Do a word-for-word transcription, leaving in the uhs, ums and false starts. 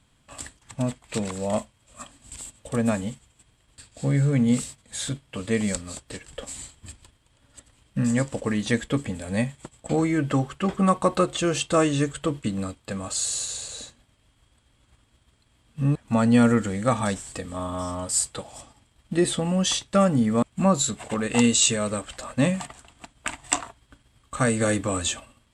あとは、これ何？こういう風にスッと出るようになってると。うん、やっぱこれイジェクトピンだね。こういう独特な形をしたイジェクトピンになってます。マニュアル類が入ってますと。で、その下には、まずこれ エーシー アダプターね。海外バージョン。